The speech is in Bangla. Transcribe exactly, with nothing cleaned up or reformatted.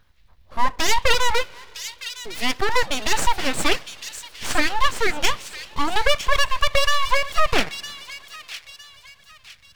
হতেই পারে না। যে কোনো বিদেশি ভাষা সঙ্গে সঙ্গে অনুবাদ করে দিতে পারে এই যন্ত্রটা।